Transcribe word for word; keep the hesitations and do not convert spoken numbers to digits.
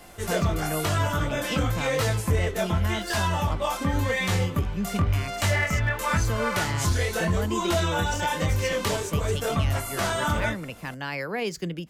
because you know when you're earning income that we have some a pool of money that you can access so that the money that you're, let's say, taking out of your retirement account, an I R A, is going to be